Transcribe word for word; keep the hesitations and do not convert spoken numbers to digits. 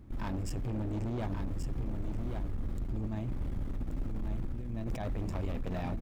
อ่านหนังสือพิมพ์วันนี้หรือยังอ่านหนังสือพิมพ์วันนี้หรือยังรู้ไหมรู้ไหมเรื่องนั้นกลายเป็นข่าวใหญ่ไปแล้ว